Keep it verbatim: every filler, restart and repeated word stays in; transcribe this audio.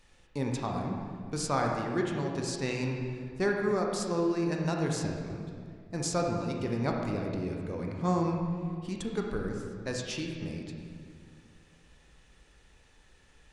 In time, beside the original disdain, there grew up slowly another sentiment, and suddenly, giving up the idea of going home, he took a berth as chief mate